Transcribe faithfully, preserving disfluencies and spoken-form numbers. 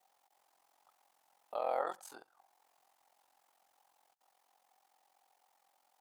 儿子，